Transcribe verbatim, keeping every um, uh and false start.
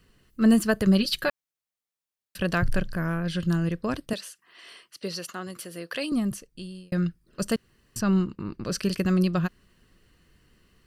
Мене звати Марічка, редакторка журналу Reporters, співзасновниця The Ukrainians. І останнім часом, оскільки на мені багато